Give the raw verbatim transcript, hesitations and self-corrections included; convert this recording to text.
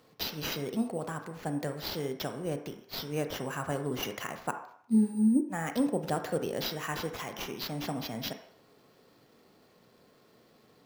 其实英国大部分都是九月底十月初它会陆续开放。嗯，那英国比较特别的是它是采取先送先审。